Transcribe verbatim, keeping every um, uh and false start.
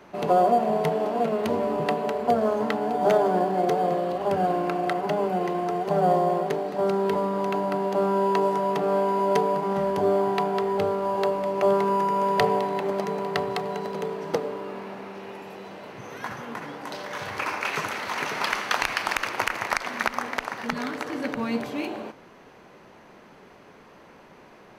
Last is a poetry.